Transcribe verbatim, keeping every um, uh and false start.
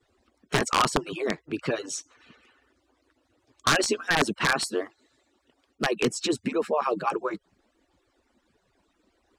that's awesome to hear, because honestly, as a pastor, like, it's just beautiful how God worked